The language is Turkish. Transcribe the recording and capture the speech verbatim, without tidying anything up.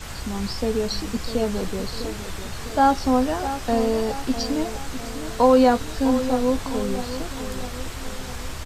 Onu seriyorsun, ikiye bölüyorsun. Daha sonra e, içine o yaptığın tavuğu koyuyorsun.